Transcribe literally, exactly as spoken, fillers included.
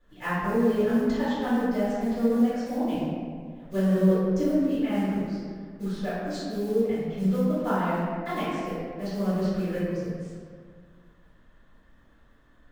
The apple lay untouched on the desk until the next morning, when little Timothy Andrews, who swept the school and kindled the fire, annexed it as one of his prerequisites.